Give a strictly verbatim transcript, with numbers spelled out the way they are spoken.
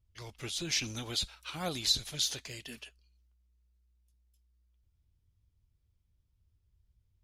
or precision that was highly sophisticated.